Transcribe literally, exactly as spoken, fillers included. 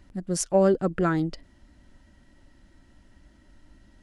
That was all a blind.